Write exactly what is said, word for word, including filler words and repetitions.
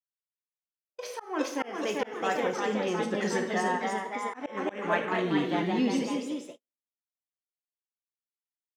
If someone says they don't like West Indians because of their, I don't know what it might be they're using,